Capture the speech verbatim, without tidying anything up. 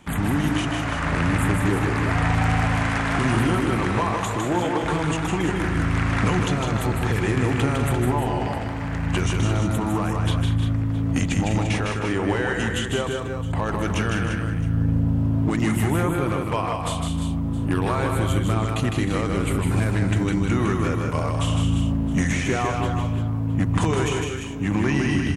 Reached unforgivable. When you live in a box, the world becomes clear. No time for petty, no time for wrong. Just time for right. Each moment sharply aware, each step part of a journey. When you've lived in a box, your life is about keeping others from having to endure that box. You shout, you push, you lead.